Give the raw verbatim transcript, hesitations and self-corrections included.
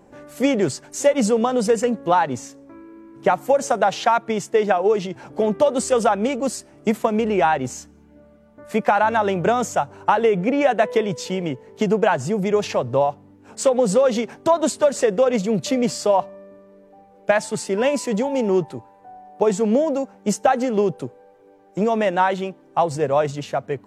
Filhos, seres humanos exemplares. Que a força da Chape esteja hoje com todos seus amigos e familiares. Ficará na lembrança a alegria daquele time que do Brasil virou xodó. Somos hoje todos torcedores de um time só. Peço silêncio de um minuto, pois o mundo está de luto, em homenagem aos heróis de Chapecó.